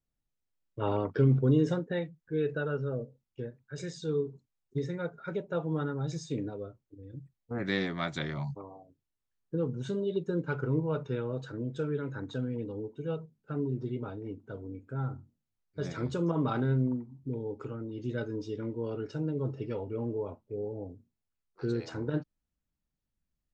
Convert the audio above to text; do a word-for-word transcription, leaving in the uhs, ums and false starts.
아, 그럼 본인 선택에 따라서 이렇게 하실 수, 이 생각하겠다고만 하면 하실 수 있나 봐요. 네, 네, 맞아요. 아, 그래서 무슨 일이든 다 그런 것 같아요. 장점이랑 단점이 너무 뚜렷한 일들이 많이 있다 보니까 사실 네, 장점만 많은 뭐 그런 일이라든지 이런 거를 찾는 건 되게 어려운 것 같고 그 맞아요. 장단